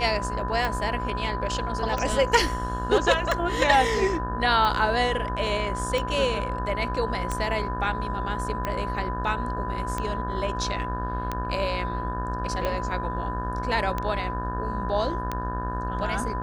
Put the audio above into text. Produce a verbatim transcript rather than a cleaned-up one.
que si lo puede hacer, genial, pero yo no sé la receta. No sabes cómo se hace. No, a ver, eh, sé que tenés que humedecer el pan. Mi mamá siempre deja el pan humedecido en leche. Eh, ella lo deja como, claro, pone un bol, Ajá. pones el